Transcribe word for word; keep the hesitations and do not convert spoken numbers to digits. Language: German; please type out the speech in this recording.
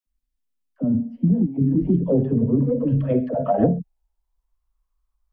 Das Tier legte sich auf den Rücken und streckte alle